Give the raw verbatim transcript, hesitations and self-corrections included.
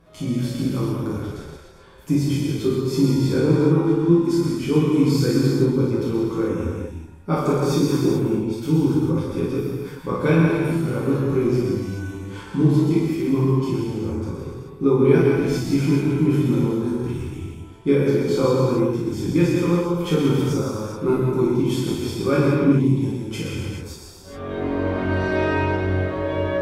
Киевский авангард. тысяча девятьсот семидесятом году был исключен из Союза композиторов Украины. Автор симфоний, струнных квартетов, вокальных и хоровых произведений, музыки к фильмам кинематографа, лауреат престижных международных премий. Я записал Валентина Сильвестрова в Черновцах на поэтическом фестивале «Миллениум Черновец».